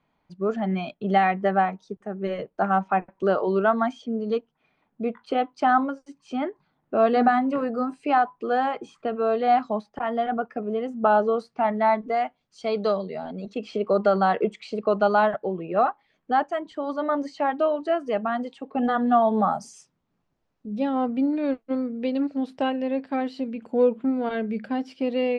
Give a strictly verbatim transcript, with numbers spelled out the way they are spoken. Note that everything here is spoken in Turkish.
Mecbur. Hani ileride belki tabii daha farklı olur ama şimdilik bütçe yapacağımız için böyle bence uygun fiyatlı işte böyle hostellere bakabiliriz. Bazı hostellerde şey de oluyor hani iki kişilik odalar, üç kişilik odalar oluyor. Zaten çoğu zaman dışarıda olacağız ya bence çok önemli olmaz. Ya bilmiyorum benim hostellere karşı bir korkum var. Birkaç kere